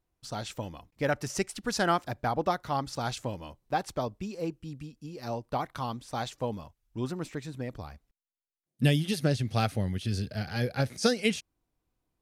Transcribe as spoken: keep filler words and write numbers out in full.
slash FOMO. Get up to sixty percent off at babbel.com slash FOMO. That's spelled B A B B E L dot com slash FOMO. Rules and restrictions may apply. Now, you just mentioned platform, which is, I, I've something interesting.